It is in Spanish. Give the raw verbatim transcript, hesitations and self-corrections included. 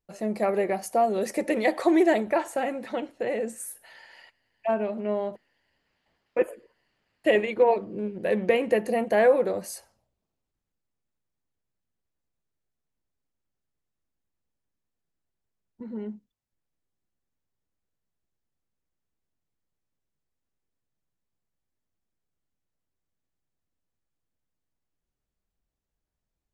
que habré gastado. Es que tenía comida en casa, entonces, claro, no. Pues te digo mm, veinte, treinta euros. Ujú.